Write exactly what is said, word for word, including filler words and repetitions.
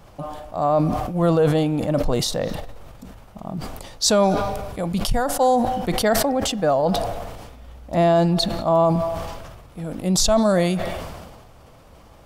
um, we're living in a police state. Um, so, you know, be careful, be careful what you build, and um, you know, in summary,